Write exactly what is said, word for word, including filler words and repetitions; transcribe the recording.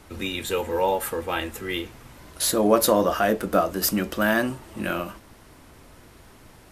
leaves overall for Vine three. So what's all the hype about this new plan, you know?